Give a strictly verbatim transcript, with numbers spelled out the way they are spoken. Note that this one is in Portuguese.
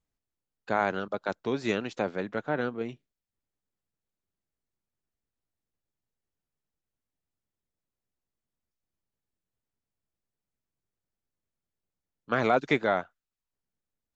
Caramba, quatorze anos, tá velho pra caramba, hein? Mais lá do que cá.